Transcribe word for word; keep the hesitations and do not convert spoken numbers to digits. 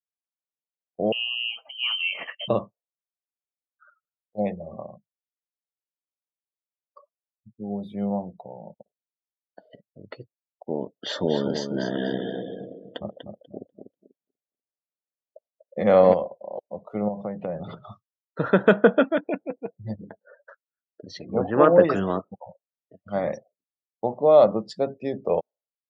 おあ、すごいな。ごじゅうまんか。結構、そうですね。いやー、車買いたいな。確かに、ごじゅうまんあったら車。はい。僕はどっちかっていうと、